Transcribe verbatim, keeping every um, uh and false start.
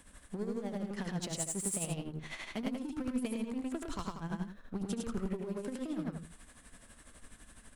We'll let him come just the same, and if he brings anything for Papa, we can put it away for him.